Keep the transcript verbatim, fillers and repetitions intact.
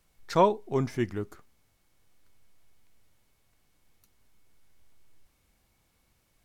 Ciao und viel Glück.